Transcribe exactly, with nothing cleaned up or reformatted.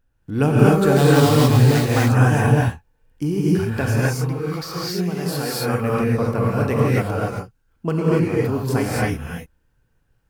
लगभग चलाउन एक घण्टासम्म पनि कसैले मलाई सहयोग गर्ने पर्दामा देखेको म निकै साई साई